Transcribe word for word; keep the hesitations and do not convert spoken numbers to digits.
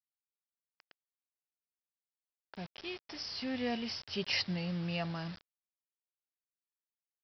Какие-то сюрреалистичные мемы.